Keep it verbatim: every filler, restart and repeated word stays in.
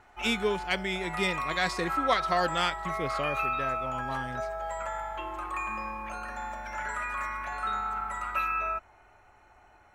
Eagles, I mean, again, like I said, if you watch Hard Knocks, you feel sorry for daggone Lions.